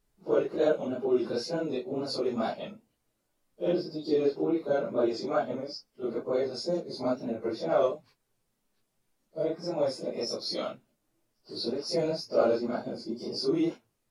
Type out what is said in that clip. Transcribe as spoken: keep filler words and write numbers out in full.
puedes crear una publicación de una sola imagen. Pero si tú quieres publicar varias imágenes, lo que puedes hacer es mantener presionado para que se muestre esa opción. Tú seleccionas todas las imágenes que quieres subir